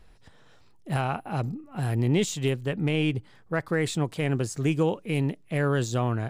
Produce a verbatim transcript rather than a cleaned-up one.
uh, a, an initiative that made recreational cannabis legal in Arizona.